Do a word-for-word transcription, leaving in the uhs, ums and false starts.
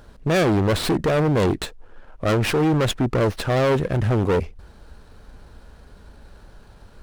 Now you must sit down and eat. I am sure you must be both tired and hungry.